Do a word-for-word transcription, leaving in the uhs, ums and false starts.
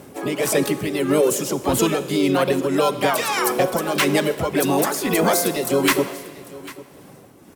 Niggas ain't keeping it real, so so so log in or then go log out. Economy, yeah, me problem. Once you dey hustle, they do we go.